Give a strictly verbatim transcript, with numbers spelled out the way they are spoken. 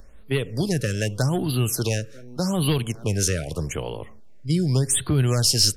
ve bu nedenle daha uzun süre daha zor gitmenize yardımcı olur. New Mexico Üniversitesi